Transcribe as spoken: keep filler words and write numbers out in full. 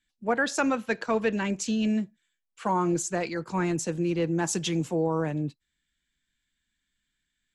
What are some of the COVID nineteen prongs that your clients have needed messaging for? And